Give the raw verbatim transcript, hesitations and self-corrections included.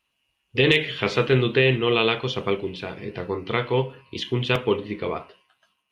Denek jasaten dute nol-halako zapalkuntza eta kontrako hizkuntza-politika bat.